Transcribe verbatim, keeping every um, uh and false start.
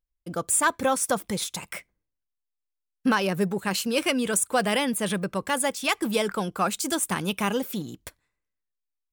tego psa prosto w pyszczek. Maja wybucha śmiechem i rozkłada ręce, żeby pokazać, jak wielką kość dostanie Karl Filip.